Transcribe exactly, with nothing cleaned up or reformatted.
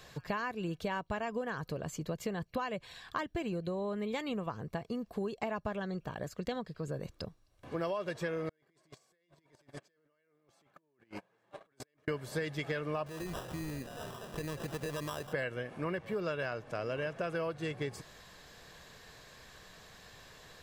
Carli, che ha paragonato la situazione attuale al periodo negli anni novanta in cui era parlamentare. Ascoltiamo che cosa ha detto. Una volta c'erano questi seggi che si dicevano erano sicuri, per esempio seggi che erano laburisti, che non si poteva mai perdere. Non è più la realtà, la realtà di oggi è che